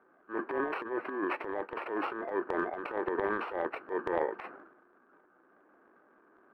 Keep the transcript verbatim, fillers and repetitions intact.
Lieutenant refused to let the station open until the rain starts to build.